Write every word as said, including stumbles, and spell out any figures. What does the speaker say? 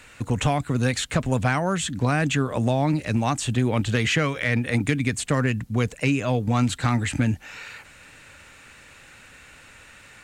We'll talk over the next couple of hours. Glad you're along and lots to do on today's show, and, and good to get started with A L one's Congressman